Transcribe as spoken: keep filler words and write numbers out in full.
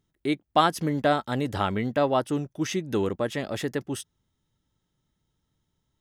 एक पांच मिनटां आनी धा मिनटां वाचून कुशीक दवरपाचें अशें तें पुस्त